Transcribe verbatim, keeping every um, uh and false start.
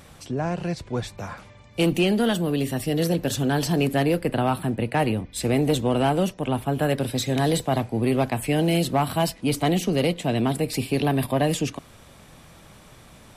La respuesta. Entiendo las movilizaciones del personal sanitario que trabaja en precario. Se ven desbordados por la falta de profesionales para cubrir vacaciones, bajas y están en su derecho, además de exigir la mejora de sus